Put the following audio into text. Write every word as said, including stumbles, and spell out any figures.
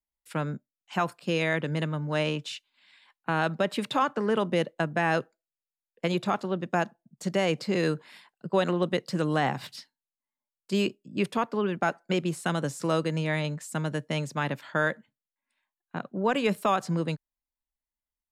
from healthcare to minimum wage. Uh, but you've talked a little bit about, and you talked a little bit about today too, going a little bit to the left. Do you, you've talked a little bit about maybe some of the sloganeering, some of the things might have hurt. Uh, what are your thoughts moving